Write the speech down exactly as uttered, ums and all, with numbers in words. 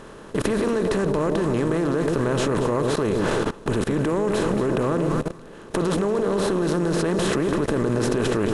If you can lick Ted Barton, you may lick the Master of Croxley. But if you don't, we're done. For there's no one else who is in the same street with him in this district.